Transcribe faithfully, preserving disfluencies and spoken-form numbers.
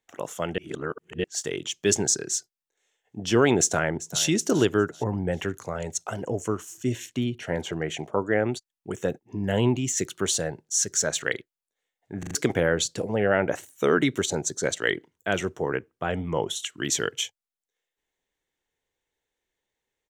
capital fund healer stage businesses. During this time, she's delivered or mentored clients on over fifty transformation programs with a ninety-six percent success rate. This compares to only around a thirty percent success rate as reported by most research.